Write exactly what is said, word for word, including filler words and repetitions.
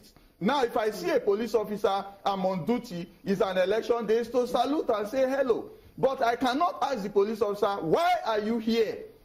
Now, if I see a police officer, I'm on duty, it's an election day, to salute and say hello. But I cannot ask the police officer, why are you here?